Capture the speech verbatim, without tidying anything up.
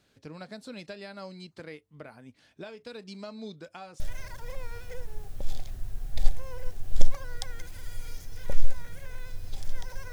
Tra una canzone italiana ogni tre brani. La vittoria di Mahmood a...